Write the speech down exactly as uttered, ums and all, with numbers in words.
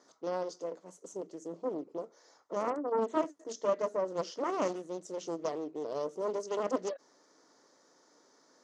Ja, und ich denke, was ist mit diesem Hund, ne? Und dann haben wir dann festgestellt, dass da so 'ne Schlange in diesen Zwischenwänden ist, ne? Und deswegen hat er die